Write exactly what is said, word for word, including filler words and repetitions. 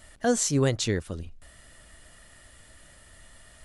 Elsie went cheerfully.